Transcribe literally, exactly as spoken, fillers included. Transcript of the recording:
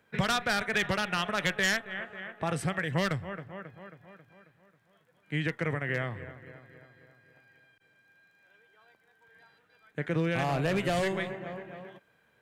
बड़ा पैर करे बड़ा नामड़ा खट्टिया पर सामने हुण की चक्कर बन गया एक दो ले भी जाओ